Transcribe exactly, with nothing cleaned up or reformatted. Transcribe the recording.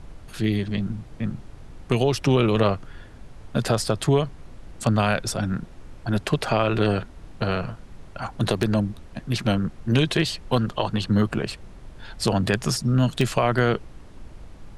wie, wie, ein, wie ein Bürostuhl oder eine Tastatur. Von daher ist ein, eine totale äh, ja, Unterbindung nicht mehr nötig und auch nicht möglich. So, und jetzt ist nur noch die Frage,